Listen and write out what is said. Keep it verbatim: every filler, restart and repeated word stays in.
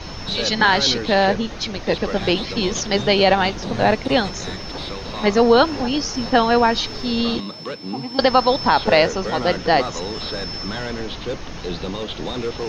de ginástica rítmica, que eu também fiz, mas daí era mais quando eu era criança. Mas eu amo isso, então eu acho que eu devo voltar para essas modalidades.